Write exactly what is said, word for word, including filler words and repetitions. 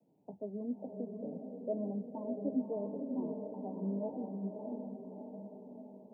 If the room's a feature, then when I'm trying to enjoy the sound, I have no reason to.